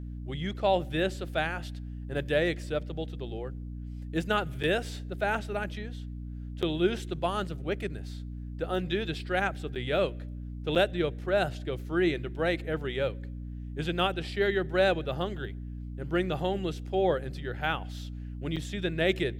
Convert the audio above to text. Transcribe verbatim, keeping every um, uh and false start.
Will you call this a fast and a day acceptable to the Lord? Is not this the fast that I choose? To loose the bonds of wickedness, to undo the straps of the yoke, to let the oppressed go free, and to break every yoke. Is it not to share your bread with the hungry and bring the homeless poor into your house? When you see the naked,